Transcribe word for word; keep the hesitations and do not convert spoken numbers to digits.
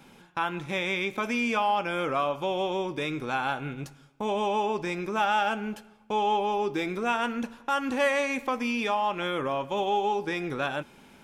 And hey for the honour of Old England, Old England, Old England, and hey for the honour of Old England.